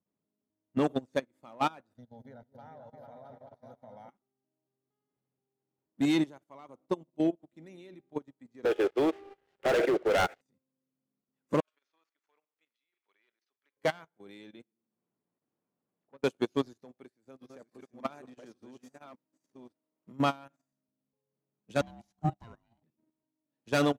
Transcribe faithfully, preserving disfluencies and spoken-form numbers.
não consegue falar, desenvolver a fala, falar, não precisa falar. E ele já falava tão pouco que nem ele pôde pedir a Jesus para que o curasse. Foram as pessoas que foram pedir por ele, suplicar por ele. Quando as pessoas estão precisando se aproximar de Jesus, mas já não escutam, já não